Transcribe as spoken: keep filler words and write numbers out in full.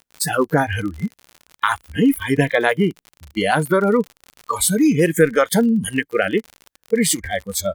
साहुकारहरूले आफ्नै फाइदाका लागि ब्याज दरहरू कसरी हेरफेर गर्छन् भन्ने कुराले रिस उठाएको छ।